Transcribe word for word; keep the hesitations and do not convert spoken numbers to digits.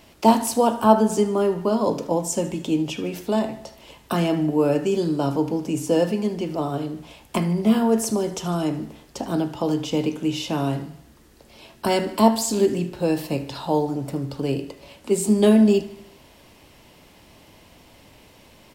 That's what others in my world also begin to reflect. I am worthy, lovable, deserving, and divine, and now it's my time to unapologetically shine. I am absolutely perfect, whole, and complete. There's no need